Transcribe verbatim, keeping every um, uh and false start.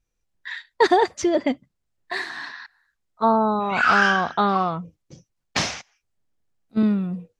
Chưa thể. Ờ, ờ, ờ. Ừ.